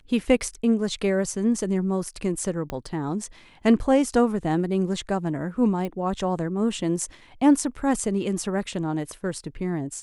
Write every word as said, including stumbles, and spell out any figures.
He fixed English garrisons in their most considerable towns, and placed over them an English governor who might watch all their motions and suppress any insurrection on its first appearance.